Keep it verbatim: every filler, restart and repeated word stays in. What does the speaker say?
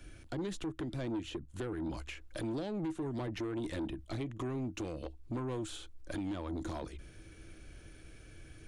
I missed her companionship very much, and long before my journey ended, I had grown dull, morose, and melancholy.